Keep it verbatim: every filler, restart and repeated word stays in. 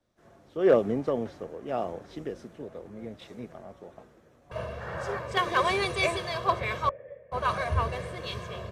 所有民众所要新北市做的，我们用全力把它做好。是这样想问，因为这次那个候选人号抽到二号，跟四年前